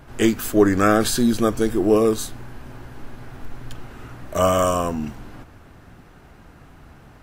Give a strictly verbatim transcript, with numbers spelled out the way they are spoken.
eight forty-nine season, I think it was. Um,